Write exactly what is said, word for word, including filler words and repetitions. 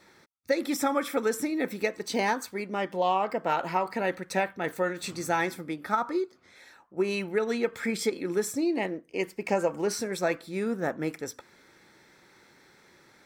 Thank you so much for listening. If you get the chance, read my blog about how can I protect my furniture designs from being copied. We really appreciate you listening, and it's because of listeners like you that make this